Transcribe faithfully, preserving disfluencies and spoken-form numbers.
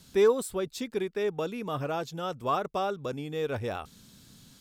તેઓ સ્વૈચ્છિક રીતે બલી મહારાજના દ્વારપાલ બનીને રહ્યા.